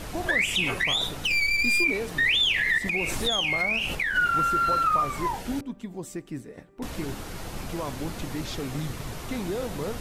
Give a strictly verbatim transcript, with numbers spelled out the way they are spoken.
Como assim, padre? Isso mesmo. Se você amar, você pode fazer tudo o que você quiser. Por quê? Porque o amor te deixa livre. Quem ama,